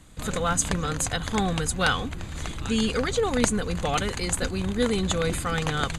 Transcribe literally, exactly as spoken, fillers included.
for the last few months at home as well. The original reason that we bought it is that we really enjoy frying up